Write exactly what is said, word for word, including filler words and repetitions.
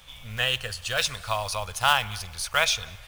make as judgment calls all the time using discretion,